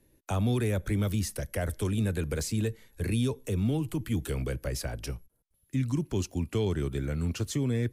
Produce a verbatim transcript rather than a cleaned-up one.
Amore a prima vista, cartolina del Brasile, Rio è molto più che un bel paesaggio. Il gruppo scultoreo dell'Annunciazione è